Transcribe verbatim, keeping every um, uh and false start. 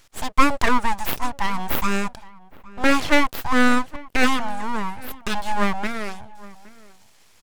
She bent over the sleeper and said, "My heart's love, I am yours, and you are mine."